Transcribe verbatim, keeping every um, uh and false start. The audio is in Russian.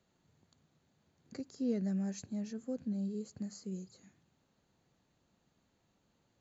какие домашние животные есть на свете